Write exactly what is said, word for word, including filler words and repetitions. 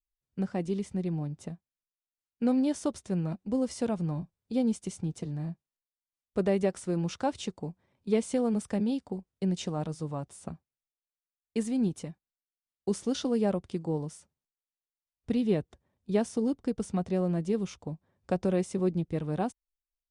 находились на ремонте. Но мне, собственно, было все равно, я не стеснительная. Подойдя к своему шкафчику, я села на скамейку и начала разуваться. «Извините», — услышала я робкий голос. «Привет», — я с улыбкой посмотрела на девушку, которая сегодня первый раз